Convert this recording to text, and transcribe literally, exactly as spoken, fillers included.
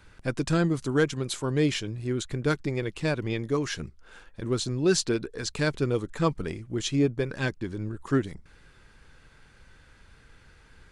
At the time of the regiment's formation, he was conducting an academy in Goshen and was enlisted as captain of a company which he had been active in recruiting.